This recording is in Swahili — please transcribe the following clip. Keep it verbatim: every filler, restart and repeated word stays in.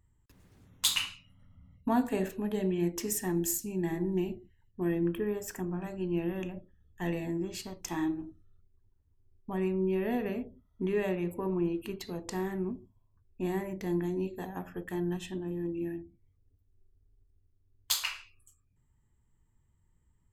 Mwaka elfu moja mia tisa hamsini na nne Mwalimu Julius Kambarage Nyerere alianzisha TANU. Mwalimu Nyerere ndiye aliyekuwa mwenyekiti wa TANU, yaani Tanganyika African National Union.